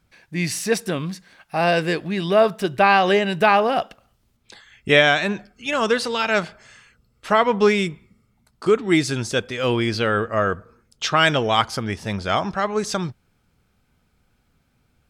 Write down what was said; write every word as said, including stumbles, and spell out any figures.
these systems uh, that we love to dial in and dial up. Yeah, and you know, there's a lot of probably good reasons that the O Es are are trying to lock some of these things out, and probably some